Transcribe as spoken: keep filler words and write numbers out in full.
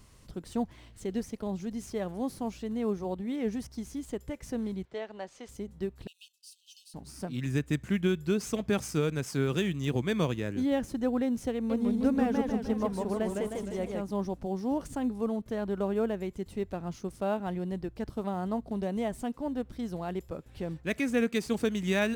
Ces deux séquences judiciaires vont s'enchaîner aujourd'hui et jusqu'ici, cet ex-militaire n'a cessé de clamer son innocence. Ils étaient plus de deux cents personnes à se réunir au mémorial. Hier se déroulait une cérémonie d'hommage aux pompiers morts sur l'A sept il y a quinze ans jour pour jour. Cinq volontaires de l'Oriole avaient été tués par un chauffard, un Lyonnais de quatre-vingt-un ans condamné à cinq ans de prison à l'époque. La caisse d'allocation familiale